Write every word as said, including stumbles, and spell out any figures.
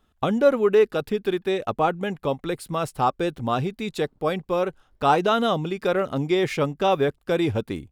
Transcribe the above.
અંડરવુડે કથિત રીતે અપાર્ટમેન્ટ કોમ્પ્લેક્સમાં સ્થાપિત માહિતી ચેકપોઇન્ટ પર કાયદાના અમલીકરણ અંગે શંકા વ્યક્ત કરી હતી.